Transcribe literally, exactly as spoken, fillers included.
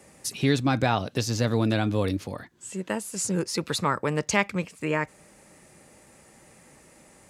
Here's my ballot. This is everyone that I'm voting for. See, that's the super smart. When the tech makes the act.